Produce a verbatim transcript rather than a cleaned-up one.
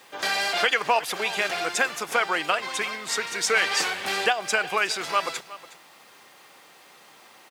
King of the Pops weekending the tenth of February nineteen sixty-six. Down ten places, number